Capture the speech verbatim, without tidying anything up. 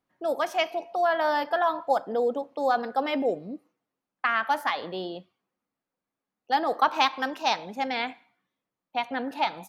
หนูก็เช็คทุกตัวเลยก็ลองกดดูทุกตัวมันก็ไม่บุ๋มตาก็ใสดีแล้วหนูก็แพ็คน้ำแข็งใช่ไหมแพ็คน้ำแข็ง